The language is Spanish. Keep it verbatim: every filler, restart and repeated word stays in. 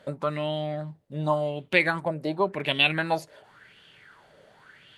pronto no, no pegan contigo, porque a mí al menos